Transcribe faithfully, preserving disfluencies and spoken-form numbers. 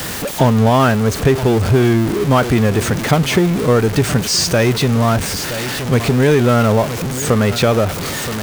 online with people who might be in a different country or at a different stage in life. We can really learn a lot from each other.